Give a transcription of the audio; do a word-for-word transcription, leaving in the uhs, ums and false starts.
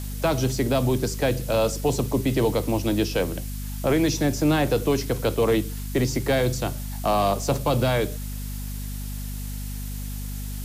также всегда будет искать э, способ купить его как можно дешевле. Рыночная цена – это точка, в которой пересекаются, э, совпадают